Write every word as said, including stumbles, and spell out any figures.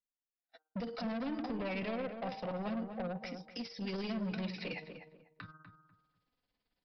The current curator of Rowan Oak is William Griffith.